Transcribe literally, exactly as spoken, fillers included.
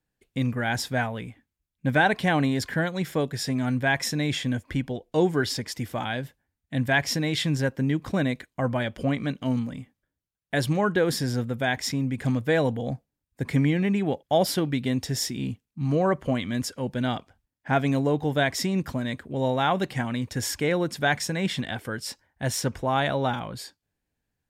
in Grass Valley. Nevada County is currently focusing on vaccination of people over sixty-five, and vaccinations at the new clinic are by appointment only. As more doses of the vaccine become available, the community will also begin to see more appointments open up. Having a local vaccine clinic will allow the county to scale its vaccination efforts as supply allows.